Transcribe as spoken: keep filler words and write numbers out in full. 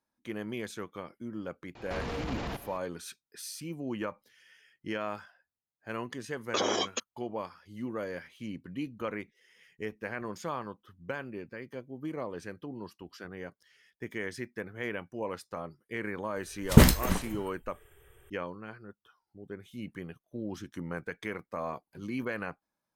mies, joka ylläpitää Heapfiles-sivuja, ja hän onkin sen verran kova Uriah Heep-diggari, että hän on saanut bändiltä ikään kuin virallisen tunnustuksen ja tekee sitten heidän puolestaan erilaisia asioita, ja on nähnyt muuten Heapin kuusikymmentä kertaa livenä.